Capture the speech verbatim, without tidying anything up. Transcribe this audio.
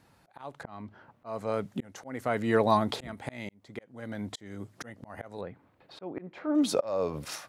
outcome of a you know, twenty-five year long campaign to get women to drink more heavily. So in terms of